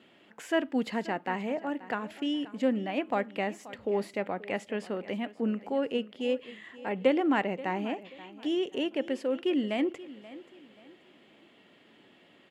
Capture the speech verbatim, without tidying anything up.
अक्सर पूछा जाता है और काफ़ी जो नए पॉडकास्ट होस्ट या पॉडकास्टर्स होते हैं उनको एक ये डिलेमा रहता है कि एक एपिसोड की लेंथ